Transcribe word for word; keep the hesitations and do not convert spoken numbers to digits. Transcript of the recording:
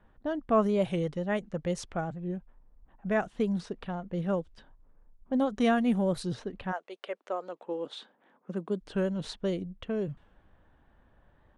Don't bother your head, it ain't the best part of you, about things that can't be helped. We're not the only horses that can't be kept on the course, with a good turn of speed too.